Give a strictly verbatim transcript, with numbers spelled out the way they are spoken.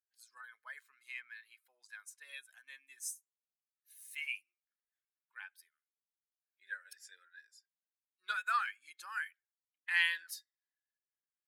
is running away from him, and he falls downstairs, and then this thing grabs him. You don't really see what it is. No, no, you don't. And